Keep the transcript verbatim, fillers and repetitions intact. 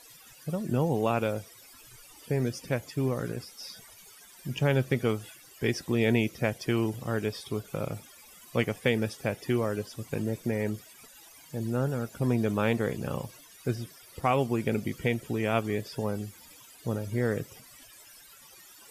I don't know a lot of famous tattoo artists. I'm trying to think of basically any tattoo artist with a, like a famous tattoo artist with a nickname, and none are coming to mind right now. This is probably going to be painfully obvious when, when I hear it.